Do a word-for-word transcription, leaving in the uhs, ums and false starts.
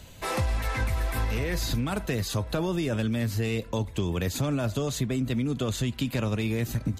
Es martes, octavo día del mes de octubre. Son las dos y veinte minutos. Soy Quique Rodríguez.